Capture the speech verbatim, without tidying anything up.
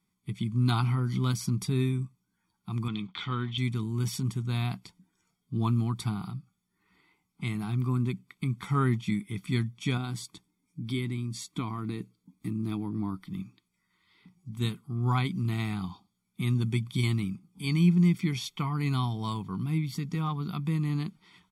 If you've not heard lesson two, I'm going to encourage you to listen to that one more time. And I'm going to encourage you, if you're just getting started in network marketing, that right now, in the beginning, and even if you're starting all over, maybe you say, Dale, I was, I've been in it,